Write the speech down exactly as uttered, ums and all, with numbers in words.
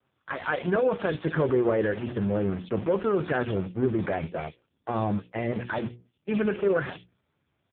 I, I no offense to Kobe White or Ethan Williams, but both of those guys were really banged up. Um, and I even if they were